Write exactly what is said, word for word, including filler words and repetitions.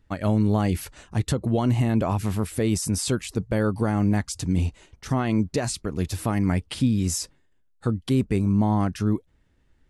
my own life. I took one hand off of her face and searched the bare ground next to me, trying desperately to find my keys. Her gaping maw drew